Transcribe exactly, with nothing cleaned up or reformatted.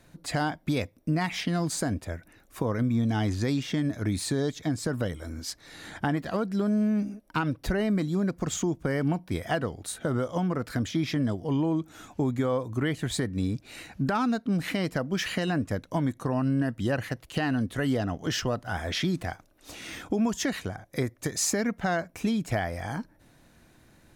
تا بيت National Center for Immunization Research and Surveillance أن تعود لن عم تري مليون برسوبة مطية adults هو عمر خمشيشن وقلول وجو Greater Sydney دانت مخيطة بوش خلنتت أوميكرون بيرخت كانون تريانا وإشوات أهشيتا ومتشخلة ات سربها تليتايا